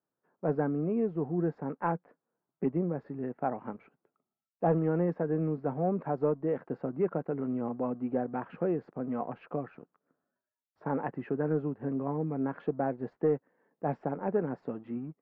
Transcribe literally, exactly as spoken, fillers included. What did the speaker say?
و زمینه ظهور صنعت بدین وسیله فراهم شد. در میانه سده نوزدهم تضاد اقتصادی کاتالونیا با دیگر بخش‌های اسپانیا آشکار شد. صنعتی شدن زود هنگام و نقش برجسته در صنعت نساجی